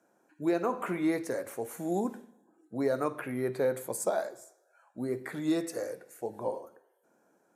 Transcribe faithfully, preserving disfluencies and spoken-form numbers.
We are not created for food. We are not created for sex. We are created for God.